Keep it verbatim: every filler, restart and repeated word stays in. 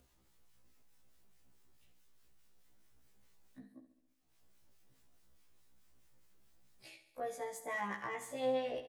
Pues hasta hace